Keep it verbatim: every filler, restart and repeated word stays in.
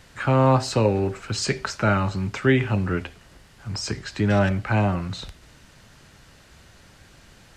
Car sold for six thousand three hundred and sixty-nine pounds.